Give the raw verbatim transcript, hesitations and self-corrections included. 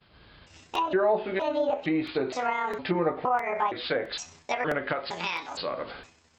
And you're also going to need a piece that's around two and a quarter by six that we're going to cut some handles out of.